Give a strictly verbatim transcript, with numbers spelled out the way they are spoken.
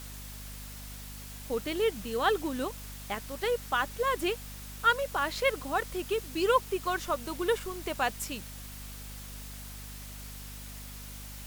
হোটেলের দেওয়ালগুলো এতটাই পাতলা যে আমি পাশের ঘর থেকে বিরক্তিকর শব্দগুলো শুনতে পাচ্ছি।